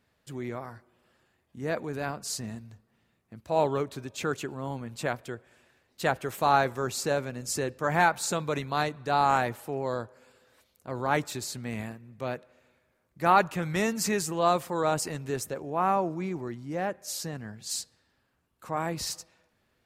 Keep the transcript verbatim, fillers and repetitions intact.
as we are, yet without sin. And Paul wrote to the church at Rome in chapter, chapter five, verse seven, and said, perhaps somebody might die for a righteous man, but God commends His love for us in this, that while we were yet sinners, Christ